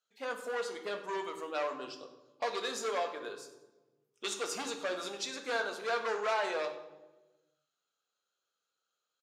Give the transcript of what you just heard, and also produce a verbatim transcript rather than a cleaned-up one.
We can't force it. We can't prove it from our Mishnah. Okay, this is okay, this. Just because he's a kohen doesn't mean she's a kohen. We have no raya